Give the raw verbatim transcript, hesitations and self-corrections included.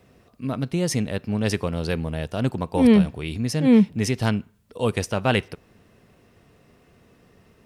Mä, mä tiesin, että mun esikoinen on semmoinen, että aina kun mä kohtaan mm. jonkun ihmisen, mm. niin sit hän oikeastaan välittömästi